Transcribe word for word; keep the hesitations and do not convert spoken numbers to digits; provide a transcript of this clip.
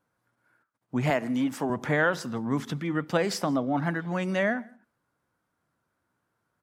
We had a need for repairs of the roof to be replaced on the one hundred wing there.